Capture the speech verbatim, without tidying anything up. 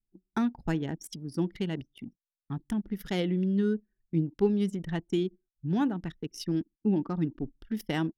incroyable si vous ancrez l'habitude. Un teint plus frais et lumineux, une peau mieux hydratée, moins d'imperfections ou encore une peau plus ferme